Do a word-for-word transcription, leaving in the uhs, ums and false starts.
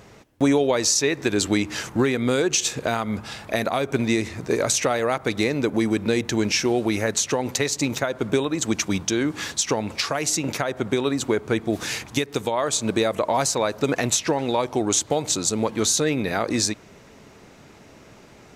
We always said that as we re-emerged um, and opened the, the Australia up again, that we would need to ensure we had strong testing capabilities, which we do, strong tracing capabilities where people get the virus and to be able to isolate them, and strong local responses. And what you're seeing now is